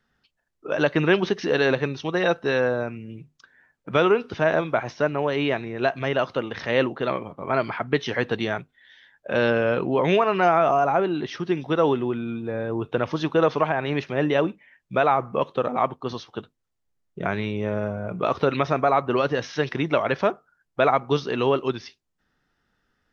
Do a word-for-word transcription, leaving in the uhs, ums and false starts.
لكن رينبو ستة، لكن اسمه ديت فالورنت، فاهم، بحسها ان هو ايه يعني، لا مايله اكتر للخيال وكده، انا ما حبيتش الحته دي يعني. أه وعموما انا العاب الشوتينج وكده وال- وال- والتنافسي وكده بصراحه يعني ايه مش مايل لي قوي. بلعب اكتر العاب القصص وكده يعني. أه اكتر مثلا بلعب دلوقتي اساسن كريد لو عارفها. بلعب جزء اللي هو الاوديسي.